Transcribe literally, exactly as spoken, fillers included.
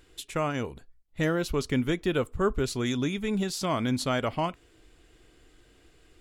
child. Harris was convicted of purposely leaving his son inside a hot